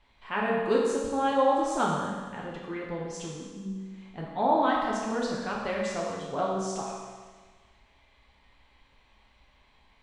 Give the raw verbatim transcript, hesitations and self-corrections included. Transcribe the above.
"Had a good supply all the summer," added agreeable Mister Wheaton, "and all my customers have got their cellars well stocked."